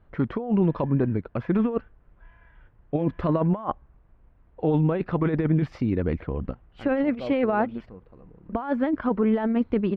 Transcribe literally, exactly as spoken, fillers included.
kötü olduğunu kabul etmek aşırı zor. Ortalama olmayı kabul edebilirsin yine belki orada. Şöyle yani bir şey var. Bazen kabullenmek de bir